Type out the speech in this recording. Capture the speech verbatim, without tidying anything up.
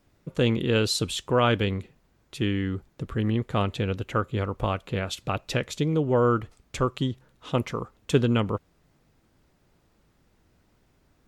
One thing is subscribing to the premium content of the Turkey Hunter podcast by texting the word Turkey Hunter to the number